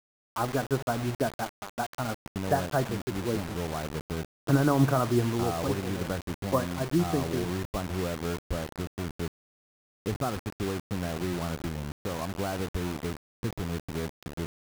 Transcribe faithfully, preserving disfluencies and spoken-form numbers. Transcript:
I've got this side, you've got that side. That kind of you know that what? type of situation. Go live with it. And I know I'm kind of being a little uh, we're gonna do the best we can. But I do uh, think we'll refund whoever. But this is just, it's not a situation that we want to be in. So I'm glad that they they took the initiative to just